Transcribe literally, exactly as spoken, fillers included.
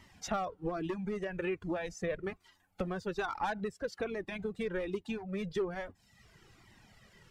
अच्छा वॉल्यूम भी जनरेट हुआ इस शेयर में। तो मैं सोचा आज डिस्कस कर लेते हैं, क्योंकि रैली की उम्मीद जो है